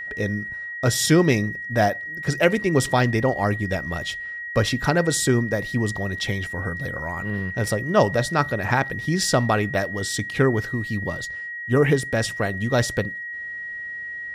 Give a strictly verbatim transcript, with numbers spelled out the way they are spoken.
And assuming that, because everything was fine, they don't argue that much. But she kind of assumed that he was going to change for her later on. Mm. And it's like, no, that's not going to happen. He's somebody that was secure with who he was. You're his best friend. You guys spent